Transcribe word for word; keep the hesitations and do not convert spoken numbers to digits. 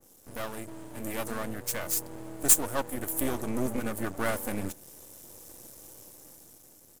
belly, and the other on your chest. This will help you to feel the movement of your breath and